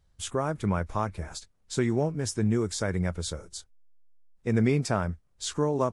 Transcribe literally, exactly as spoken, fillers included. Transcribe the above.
Subscribe to my podcast, so you won't miss the new exciting episodes. In the meantime, scroll up,